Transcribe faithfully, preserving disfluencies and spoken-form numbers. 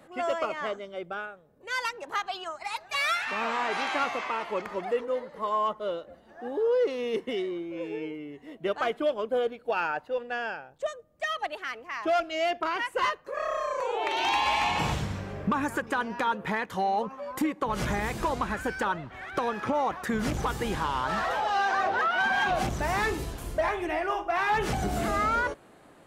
พี่จะตอบแทนยังไงบ้างน่ารักเดี๋ยวพาไปอยู่นะจ๊ะใช่พี่ชอบสปาขนผมได้นุ่มพอเหอะอุ้ยเดี๋ยวไปช่วงของเธอดีกว่าช่วงหน้าช่วงเจ้าปฏิหารค่ะช่วงนี้พักสักครู่มหัศจรรย์การแพ้ท้องที่ตอนแพ้ก็มหัศจรรย์ตอนคลอดถึงปาฏิหาริย์แบงค์แบงค์อยู่ไหนลูกแบงค์